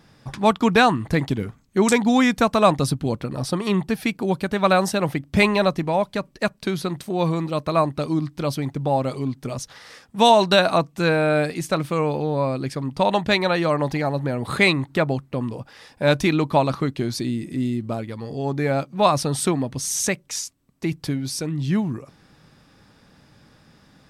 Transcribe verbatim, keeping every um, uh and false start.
Vart går den, tänker du? Jo, den går ju till Atalanta-supporterna som inte fick åka till Valencia. De fick pengarna tillbaka. ettusentvåhundra Atalanta-ultras och inte bara ultras. Valde att eh, istället för att, att liksom, ta de pengarna och göra någonting annat med dem, skänka bort dem då eh, till lokala sjukhus i, i Bergamo. Och det var alltså en summa på sextio tusen euro.